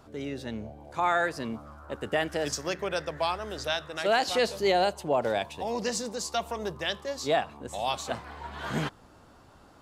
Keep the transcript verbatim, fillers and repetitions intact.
They use in cars and at the dentist. It's liquid at the bottom? Is that the nitric oxide? So that's just, yeah, that's water, actually. Oh, this is the stuff from the dentist? Yeah. This awesome.